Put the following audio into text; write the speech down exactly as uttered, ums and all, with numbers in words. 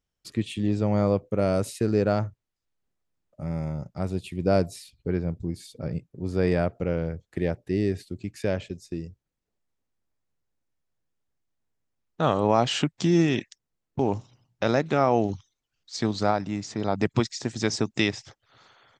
que utilizam ela para acelerar ah, as atividades, por exemplo, isso, aí, usa I A para criar texto. O que que você acha disso aí? Não, eu acho que, pô, é legal você usar ali, sei lá, depois que você fizer seu texto.